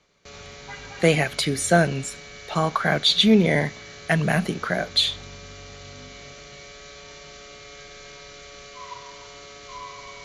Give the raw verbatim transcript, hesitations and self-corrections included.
They have two sons, Paul Crouch Junior and Matthew Crouch.